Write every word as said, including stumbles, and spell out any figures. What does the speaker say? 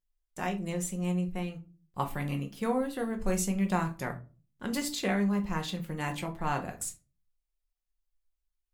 diagnosing anything, offering any cures, or replacing your doctor. I'm just sharing my passion for natural products.